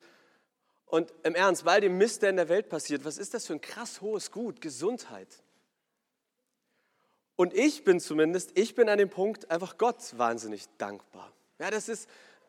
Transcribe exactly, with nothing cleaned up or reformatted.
Und im Ernst, bei dem Mist, der in der Welt passiert, was ist das für ein krass hohes Gut? Gesundheit. Und ich bin zumindest, ich bin an dem Punkt einfach Gott wahnsinnig dankbar. Ja, das ist,